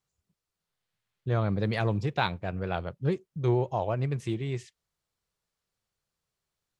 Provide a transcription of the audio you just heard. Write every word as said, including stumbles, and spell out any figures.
เรียกว่าไงมันจะมีอารมณ์ที่ต่างกันเวลาแบบเฮ้ยดูออกว่านี่เป็นซีรีส์